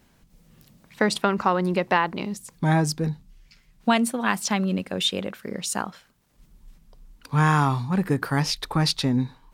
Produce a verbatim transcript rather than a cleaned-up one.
First phone call when you get bad news. My husband. When's the last time you negotiated for yourself? Wow, what a good question.